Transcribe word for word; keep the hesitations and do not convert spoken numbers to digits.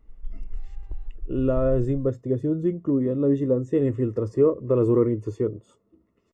Les investigacions incloïen la vigilància i la infiltració de les organitzacions.